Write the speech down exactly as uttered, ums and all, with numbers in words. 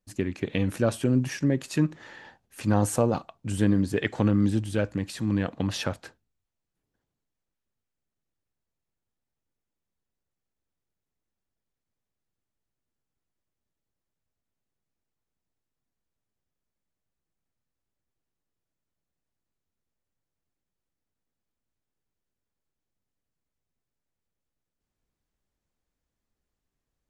gerekiyor. Enflasyonu düşürmek için, finansal düzenimizi, ekonomimizi düzeltmek için bunu yapmamız şart.